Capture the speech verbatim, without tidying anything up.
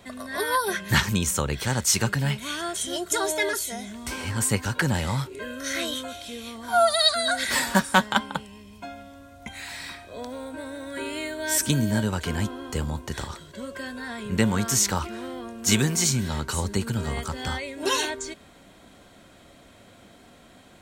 何それ、キャラ違くない？緊張してます？手汗かくなよ。はい。好きになるわけないって思ってた。でもいつしか自分自身が変わっていくのが分かった。ねえ。